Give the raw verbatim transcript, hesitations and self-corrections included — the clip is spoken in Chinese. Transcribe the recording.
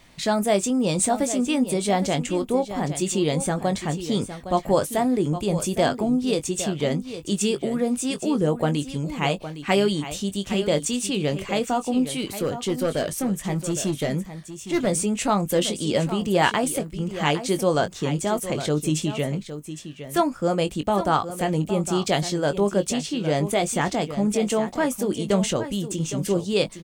商在今年消费性电子展展出多款机器人相关产品，包括三菱电机的工业机器人，以及无人机物流管理平台，还有以 T D K 的机器人开发工具所制作的送餐机器人。日本新创则是以 NVIDIA I S A C 平台制作了甜椒采收机器人。综合媒体报道，三菱电机展示了多个机器人在狭窄空间中快速移动手臂进行作业，